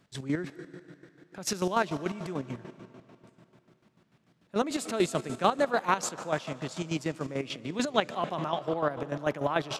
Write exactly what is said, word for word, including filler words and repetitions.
It's weird. God says, Elijah, what are you doing here? And let me just tell you something. God never asked the question because he needs information. He wasn't like up on Mount Horeb and then like Elijah